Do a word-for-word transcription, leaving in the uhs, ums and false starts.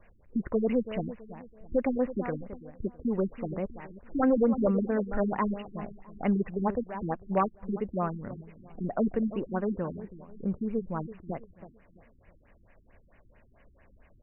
Scored his chest, took out a cigarette, took two whiffs at it, swung it into a mother-of-pearl ashtray, and with rapid steps walked through the drawing room, and opened the other door into his wife's bedroom.